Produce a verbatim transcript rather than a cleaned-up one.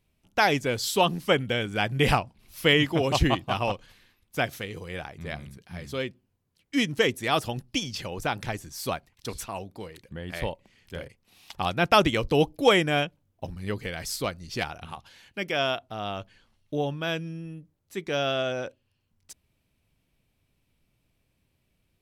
带着双份的燃料飞过去，然后再飞回来这样子。哎、嗯，所以运费只要从地球上开始算，就超贵的。没错，对。好，那到底有多贵呢？我们又可以来算一下了哈。那个呃，我们这个